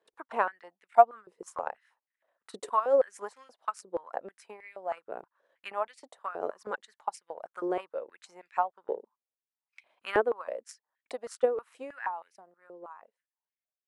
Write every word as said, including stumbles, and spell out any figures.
propounded the problem of his life, to toil as little as possible at material labour, in order to toil as much as possible at the labour which is impalpable. In other words, to bestow a few hours on real life,